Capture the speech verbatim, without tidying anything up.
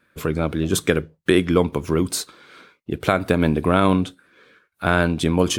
For example, you just get a big lump of roots, you plant them in the ground and you mulch